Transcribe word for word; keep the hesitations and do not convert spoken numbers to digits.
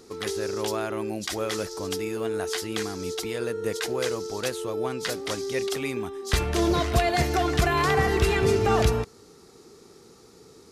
Porque se robaron un pueblo escondido en la cima. Mi piel es de cuero, por eso aguanta cualquier clima. Tú no puedes comprar al viento.